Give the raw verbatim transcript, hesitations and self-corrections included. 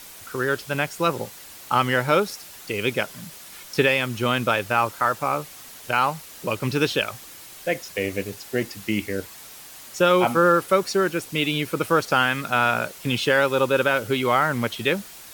career to the next level. I'm your host, David Gutman. Today I'm joined by Val Karpov. Val, welcome to the show. Thanks, David. It's great to be here. So um, for folks who are just meeting you for the first time, uh, can you share a little bit about who you are and what you do?